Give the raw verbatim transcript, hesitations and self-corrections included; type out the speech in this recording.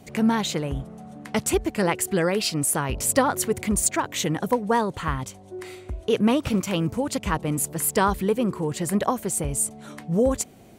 Commercially, a typical exploration site starts with construction of a well pad. It may contain porta cabins for staff living quarters and offices, water